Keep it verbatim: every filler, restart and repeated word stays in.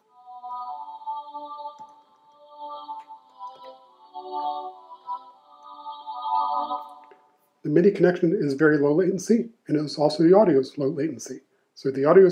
The MIDI connection is very low latency, and it's also the audio is low latency. So the audio